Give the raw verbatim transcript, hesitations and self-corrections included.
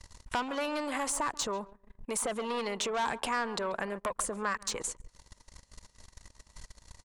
Fumbling in her satchel, Miss Evelina drew out a candle and a box of matches.